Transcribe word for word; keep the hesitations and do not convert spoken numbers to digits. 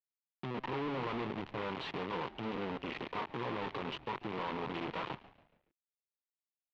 Inclou un element diferenciador i identificable en el transport i la mobilitat.